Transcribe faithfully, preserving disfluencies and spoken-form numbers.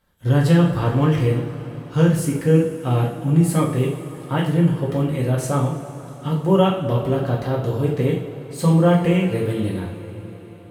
ᱨᱟᱡᱟ ᱵᱷᱟᱨᱢᱚᱞ ᱴᱷᱮᱱ ᱦᱟᱨ ᱥᱤᱠᱟᱹᱨ ᱟᱨ ᱩᱱᱤ ᱥᱟᱣᱛᱮ ᱟᱡᱨᱮᱱ ᱦᱚᱯᱚᱱ ᱮᱨᱟ ᱥᱟᱣ ᱟᱠᱵᱚᱨᱟᱜ ᱵᱟᱯᱞᱟ ᱠᱟᱛᱷᱟ ᱫᱚᱦᱚᱭ ᱛᱮ ᱥᱚᱢᱨᱟᱴ ᱮ ᱨᱮᱵᱮᱱ ᱞᱮᱱᱟ ᱾